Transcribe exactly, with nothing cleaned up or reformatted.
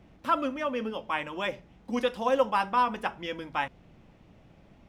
ถ้ามึงไม่เอาเมียมึงออกไปนะเว้ยกูจะโทรให้โรงพยาบาลบ้ามาจับเมียมึงไป